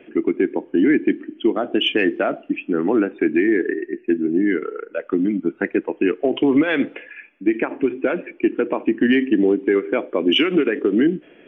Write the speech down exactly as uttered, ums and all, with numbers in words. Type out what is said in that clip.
Le côté Port-Saillot était plutôt rattaché à Étaples, qui finalement l'a cédé et, et c'est devenu euh, la commune de Saint-Quay-Port-Saillot. On trouve même des cartes postales, ce qui est très particulier, qui m'ont été offertes par des jeunes de la commune,